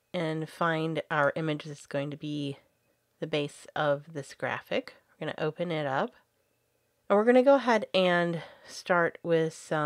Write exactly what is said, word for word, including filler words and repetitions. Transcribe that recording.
and find our image that's going to be the base of this graphic. We're going to open it up. And we're going to go ahead and start with some